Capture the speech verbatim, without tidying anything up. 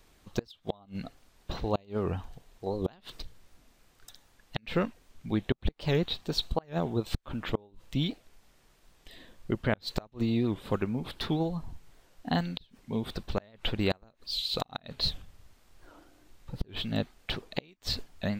this one player left. Enter. We duplicate this player with Control D. We press W for the move tool and move the player to the other side. Position it to eight and